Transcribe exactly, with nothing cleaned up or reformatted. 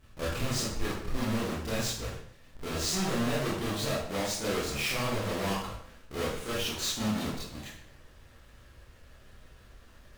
There constantly who never desperate, but a singer never gives up whilst there is a shot of a rock or a fresh expedient